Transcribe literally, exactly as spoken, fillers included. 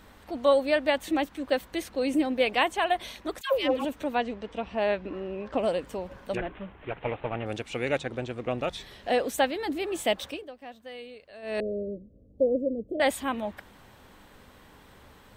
bo uwielbia trzymać piłkę w pysku i z nią biegać, ale no kto wie, może wprowadziłby trochę kolorytu do jak, meczu. Jak to losowanie będzie przebiegać? Jak będzie wyglądać? Ustawimy dwie miseczki, do każdej położymy tyle samo